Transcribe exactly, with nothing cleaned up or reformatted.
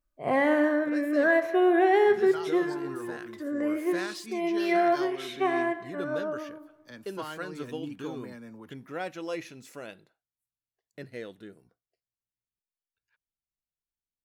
Am I forever doomed to live in your shadow? Need a membership and in the Friends of Old Doom. Man which... Congratulations, friend, and hail Doom.